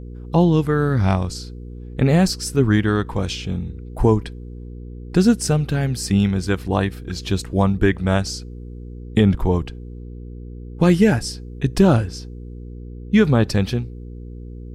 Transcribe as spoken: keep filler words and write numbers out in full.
all over her house and asks the reader a question, quote, "Does it sometimes seem as if life is just one big mess?" End quote. Why, yes, it does. You have my attention.